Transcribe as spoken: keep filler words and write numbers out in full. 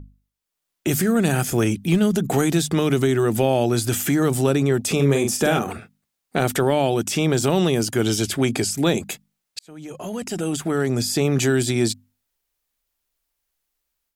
If you're an athlete, you know the greatest motivator of all is the fear of letting your teammates down. After all, a team is only as good as its weakest link. So you owe it to those wearing the same jersey as